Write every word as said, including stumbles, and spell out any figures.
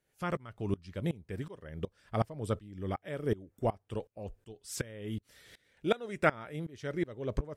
farmacologicamente, ricorrendo alla famosa pillola R U quattro otto sei. La novità invece arriva con l'approvazione